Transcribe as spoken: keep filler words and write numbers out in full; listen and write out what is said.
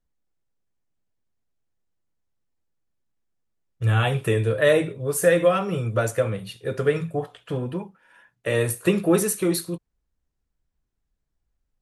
Ah, entendo. É, você é igual a mim, basicamente. Eu também curto tudo. É, tem coisas que eu escuto